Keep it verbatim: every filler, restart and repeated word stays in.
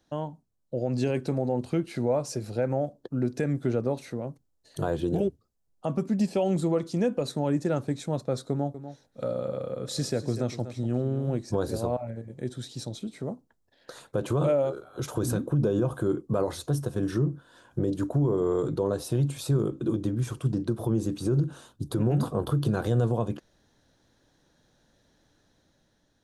on rentre directement dans le truc, tu vois. C'est vraiment le thème que j'adore, tu vois. Ouais, génial. Bon, un peu plus différent que The Walking Dead, parce qu'en réalité, l'infection, elle se passe comment? Euh, si c'est à cause d'un champignon, Ouais, c'est ça. et cetera. Et, et tout ce qui s'ensuit, tu vois. Bah, tu vois, Euh, euh, je trouvais ça mhm. cool d'ailleurs que. Bah, alors, je sais pas si t'as fait le jeu, mais du coup, euh, dans la série, tu sais, euh, au début, surtout des deux premiers épisodes, ils te Mhm. montrent un truc qui n'a rien à voir avec